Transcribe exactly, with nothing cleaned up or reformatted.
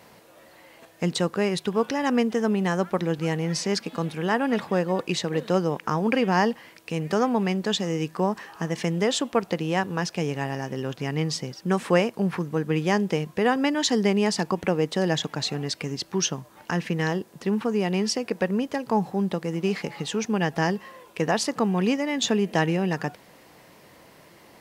El choque estuvo claramente dominado por los dianenses, que controlaron el juego y sobre todo a un rival que en todo momento se dedicó a defender su portería más que a llegar a la de los dianenses. No fue un fútbol brillante, pero al menos el Denia sacó provecho de las ocasiones que dispuso. Al final, triunfo dianense que permite al conjunto que dirige Jesús Moratal quedarse como líder en solitario en la categoría.